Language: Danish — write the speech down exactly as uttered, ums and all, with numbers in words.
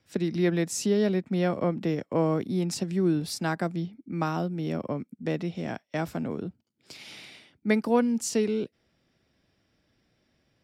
Fordi lige om lidt siger jeg lidt mere om det, og i interviewet snakker vi meget mere om, hvad det her er for noget. Men grunden til,